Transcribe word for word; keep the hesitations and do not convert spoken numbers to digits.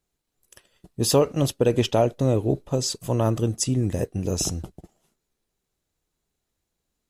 Wir sollten uns bei der Gestaltung Europas von anderen Zielen leiten lassen.